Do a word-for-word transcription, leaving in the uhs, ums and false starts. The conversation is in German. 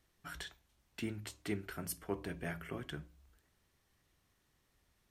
Die Wacht dient dem Transport der Bergleute.